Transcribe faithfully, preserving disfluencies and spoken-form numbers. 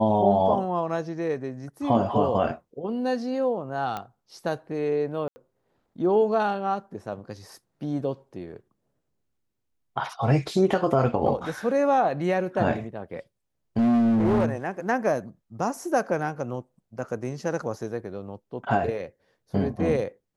根本は同じで、で、実言うと、同じような仕立ての洋画があってさ、昔、スピードっていう。あ、それ聞いたことあるかも。で、それはリアルタイムで見たわけ。要はね、なんか、なんか、バスだかなんか乗だか電車だか忘れたけど、乗っ取って、それで、